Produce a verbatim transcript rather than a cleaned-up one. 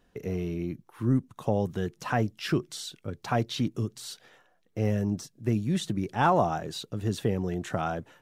a group called the Taichuts, or Taichi Uts, and they used to be allies of his family and tribe,